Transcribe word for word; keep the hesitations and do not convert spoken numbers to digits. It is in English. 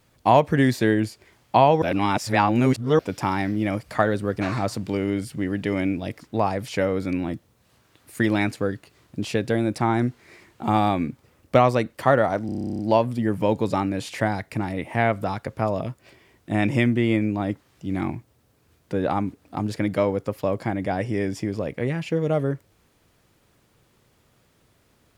all producers, all at the time, you know, Carter was working on House of Blues. We were doing like live shows and like freelance work and shit during the time. Um, but I was like, Carter, I loved your vocals on this track. Can I have the acapella? And him being like, you know, the I'm I'm just gonna go with the flow kind of guy he is. He was like, oh yeah, sure, whatever.